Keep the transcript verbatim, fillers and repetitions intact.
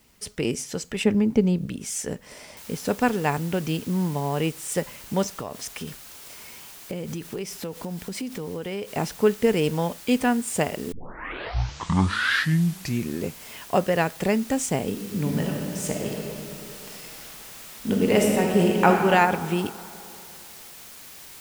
spesso, specialmente nei bis, e sto parlando di Moritz Moszkowski. Eh, di questo compositore ascolteremo Étincelle, Scintille, opera trentasei, numero sei. Non mi resta che augurarvi